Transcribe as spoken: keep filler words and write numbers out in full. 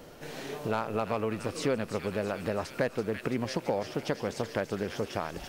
la, la valorizzazione proprio della, dell'aspetto del primo soccorso, c'è questo aspetto del sociale.